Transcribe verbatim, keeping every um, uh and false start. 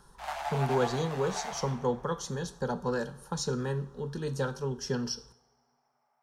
Ambdues llengües són prou pròximes per a poder fàcilment utilitzar traduccions.